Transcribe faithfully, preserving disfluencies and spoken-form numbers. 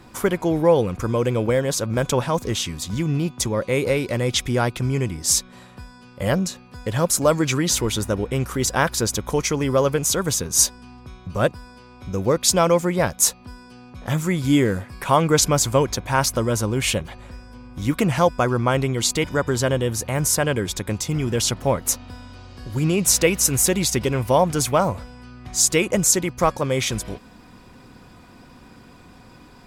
critical role in promoting awareness of mental health issues unique to our A A and H P I communities. And it helps leverage resources that will increase access to culturally relevant services. But the work's not over yet. Every year, Congress must vote to pass the resolution. You can help by reminding your state representatives and senators to continue their support. We need states and cities to get involved as well. State and city proclamations will